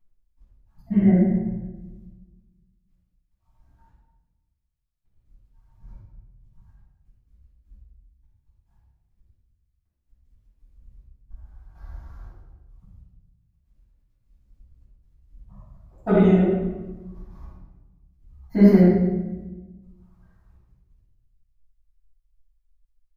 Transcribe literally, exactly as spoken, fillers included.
Hı hı. Tabii canım. Hı hı.